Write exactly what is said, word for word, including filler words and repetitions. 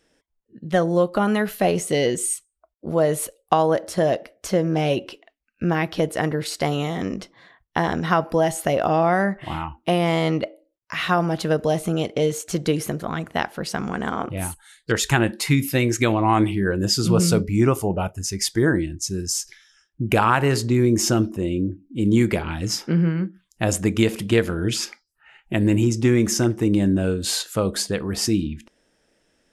the look on their faces was all it took to make my kids understand um, how blessed they are. Wow. And how much of a blessing it is to do something like that for someone else. Yeah. There's kind of two things going on here. And this is what's mm-hmm. so beautiful about this experience is God is doing something in you guys mm-hmm. as the gift givers. And then he's doing something in those folks that received.